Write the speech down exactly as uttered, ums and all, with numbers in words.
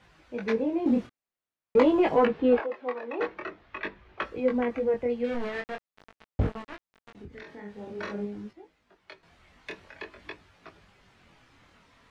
धेरै नै धेरै नै अड्किएको छ भने यो माथिबाट यो भित्र साँचहरू गर्ने हुन्छ।